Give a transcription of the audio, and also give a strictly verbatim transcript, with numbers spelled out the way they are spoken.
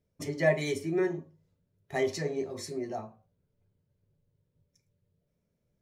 제자리에 있으면 발전이 없습니다.